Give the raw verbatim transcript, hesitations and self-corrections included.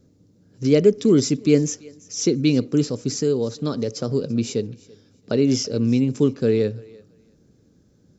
The other two recipients said being a police officer was not their childhood ambition, but it is a meaningful career.